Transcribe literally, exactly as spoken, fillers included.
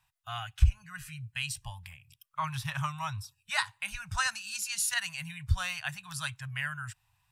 uh, Ken Griffey baseball game. Oh, and just hit home runs. Yeah, and he would play on the easiest setting, and he would play, I think it was like the Mariners